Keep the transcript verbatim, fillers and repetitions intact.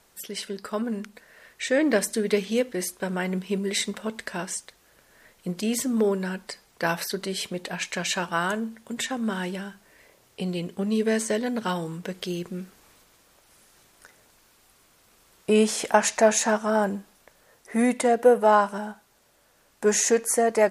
Herzlich willkommen. Schön, dass du wieder hier bist bei meinem himmlischen Podcast. In diesem Monat darfst du dich mit Ashtascharan und Shamaya in den universellen Raum begeben. Ich, Ashtascharan, Hüter, Bewahrer, Beschützer der